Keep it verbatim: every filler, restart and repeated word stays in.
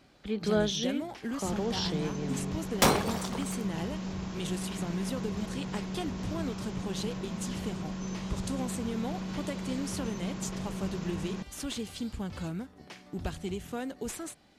Предложи хорошее вино. Dispose de la garantie décennale, mais je suis en mesure de montrer à quel point notre projet est différent. Pour tout renseignement, contactez-nous sur le net w w w point sogefim point com ou par téléphone au cinq